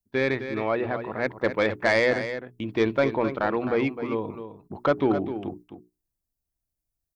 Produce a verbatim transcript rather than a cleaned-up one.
Teres, no vayas a correr, te puedes caer, intenta encontrar un vehículo, busca tu, tu,